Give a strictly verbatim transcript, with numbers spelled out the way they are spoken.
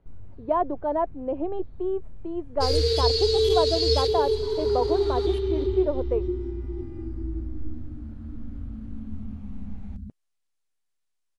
या दुकानात नेहमी तीच तीच गाणी सारखी कशी वाजवली जातात हे बघून माझी चिडचिड होते.